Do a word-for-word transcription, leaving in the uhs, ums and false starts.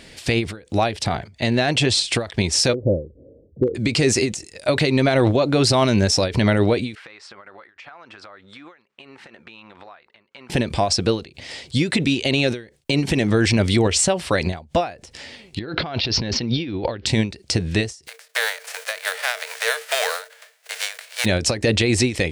favorite lifetime. And that just struck me so hard. Because it's, okay, no matter what goes on in this life, no matter what you face, no matter what your challenges are, you are an infinite being of light, an infinite possibility. You could be any other infinite version of yourself right now, but your consciousness and you are tuned to this experience that you're having. Therefore, if you, you know, it's like that Jay-Z thing.